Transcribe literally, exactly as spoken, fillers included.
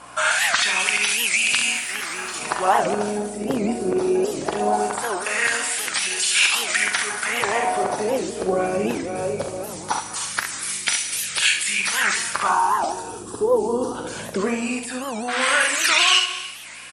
Why do you see me doing so effortless? Hope you're prepared for this, right? right. Five, four, three, two, one, go!